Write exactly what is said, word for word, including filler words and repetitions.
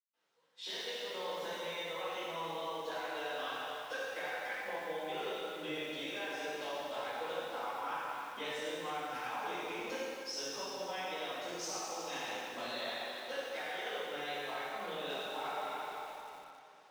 Tất cả các bậc phụ nữ đều chỉ ra sự tồn tại của đấng tạo hóa và sự hoàn hảo về kiến thức, sự không công an và lòng thương xót của Ngài. Bởi lẽ tất cả giới luật này phải có người lập ra.